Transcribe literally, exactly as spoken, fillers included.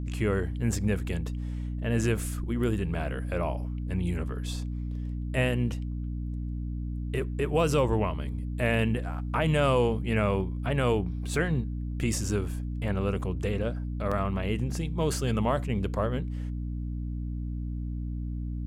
secure, insignificant, and as if we really didn't matter at all in the universe. And it it was overwhelming. And I know, you know, I know certain pieces of analytical data around my agency, mostly in the marketing department.